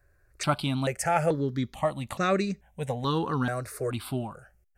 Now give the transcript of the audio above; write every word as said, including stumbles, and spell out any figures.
Truckee and Lake Tahoe will be partly cloudy with a low around forty-four.